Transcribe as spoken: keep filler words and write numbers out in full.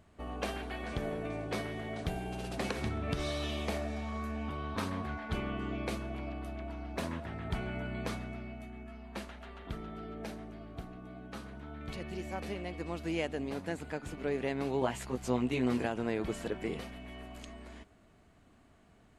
Četiri sata i negde možda jedan minut, ne znam kako se broji vreme u Leskovcu, ovom divnom gradu na jugu Srbije.